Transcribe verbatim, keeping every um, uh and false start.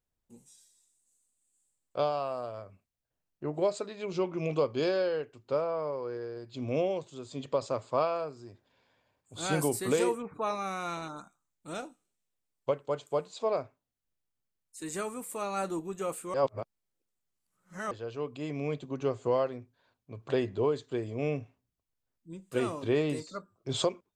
Ah, eu gosto ali de um jogo de mundo aberto, tal, é, de monstros, assim, de passar fase, um Ah, single você já play. ouviu falar. Hã? Pode, pode, pode se falar. Você já ouviu falar do God of War? É, já joguei muito God of War em- no Play dois, Play um, Play Então, tem três. pra. Eu só,